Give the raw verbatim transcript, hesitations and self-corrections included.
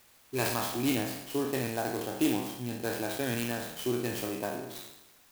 Las masculinas surgen en largos racimos, mientras las femeninas surgen solitarias.